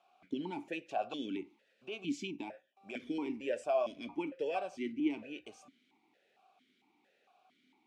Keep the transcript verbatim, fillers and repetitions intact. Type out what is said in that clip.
con una fecha doble de visita. Viajó el día sábado a Puerto Varas y el día viernes